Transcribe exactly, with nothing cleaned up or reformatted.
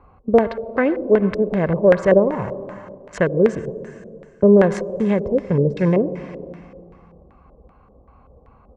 "But Frank wouldn't have had a horse at all," said Lizzie, "unless he had taken Mister Knapp."